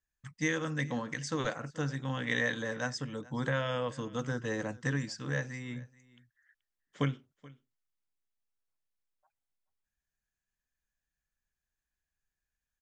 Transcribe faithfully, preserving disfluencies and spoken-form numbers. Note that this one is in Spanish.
Partido donde como que él sube harto, así como que le, le dan sus locuras o sus dotes de delantero y sube así full.